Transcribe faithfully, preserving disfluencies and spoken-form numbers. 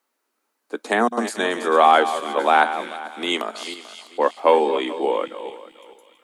The town's name derives from the Latin "nemus", or holy wood.